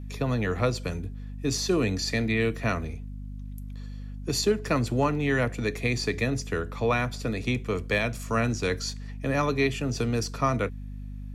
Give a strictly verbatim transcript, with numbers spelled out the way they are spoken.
killing her husband, is suing San Diego County. The suit comes one year after the case against her collapsed in a heap of bad forensics and allegations of misconduct